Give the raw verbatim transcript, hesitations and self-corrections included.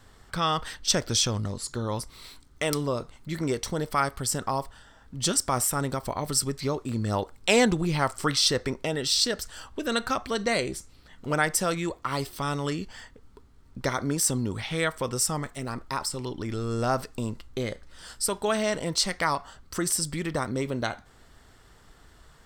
com. Check the show notes, girls. And look, you can get twenty-five percent off just by signing up for offers with your email. And we have free shipping, and it ships within a couple of days. When I tell you, I finally got me some new hair for the summer, and I'm absolutely loving it. So go ahead and check out priestess beauty dot maven dot com.